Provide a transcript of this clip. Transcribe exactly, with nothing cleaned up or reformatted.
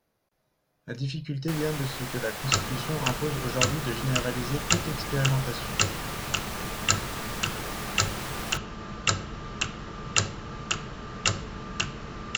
La difficulté vient de ce que la Constitution impose aujourd'hui de généraliser toute expérimentation.